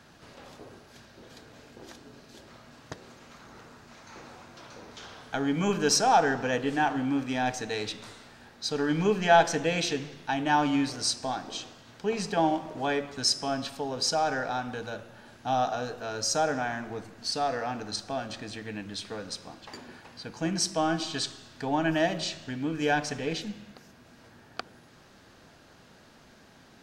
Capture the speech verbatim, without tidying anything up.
I removed the solder, but I did not remove the oxidation. So to remove the oxidation, I now use the sponge. Please don't wipe the sponge full of solder onto the uh, a, a soldering iron with solder onto the sponge, because you're going to destroy the sponge. So clean the sponge, just go on an edge, remove the oxidation.